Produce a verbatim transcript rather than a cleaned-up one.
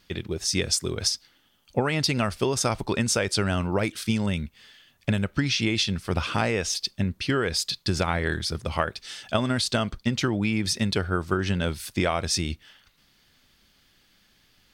with C S Lewis, orienting our philosophical insights around right feeling and an appreciation for the highest and purest desires of the heart. Eleanor Stump interweaves into her version of Theodicy